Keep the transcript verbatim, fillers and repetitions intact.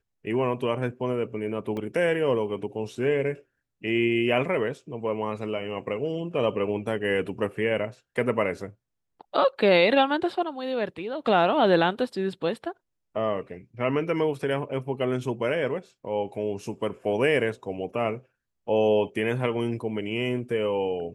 Y bueno, tú la respondes dependiendo a tu criterio o lo que tú consideres. Y al revés, no podemos hacer la misma pregunta, la pregunta que tú prefieras. ¿Qué te parece? Ok, realmente suena muy divertido, claro, adelante, estoy dispuesta. Ah, ok. Realmente me gustaría enfocarlo en superhéroes o con superpoderes como tal. ¿O tienes algún inconveniente o